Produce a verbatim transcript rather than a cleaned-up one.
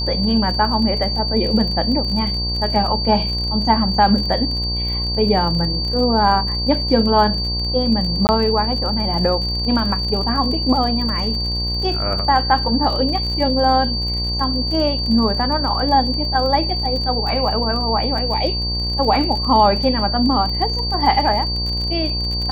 Tự nhiên mà tao không hiểu tại sao tao giữ bình tĩnh được nha. Tao kêu ok, không sao không sao, bình tĩnh. Bây giờ mình cứ uh, nhấc chân lên, cái mình bơi qua cái chỗ này là được. Nhưng mà mặc dù tao không biết bơi nha mày, cái à. tao tao cũng thử nhấc chân lên, xong cái người tao nó nổi lên, cái tao lấy cái tay tao quẩy quẩy quẩy quẩy quẩy quẩy, tao quẩy một hồi khi nào mà tao mệt hết sức có thể rồi á, cái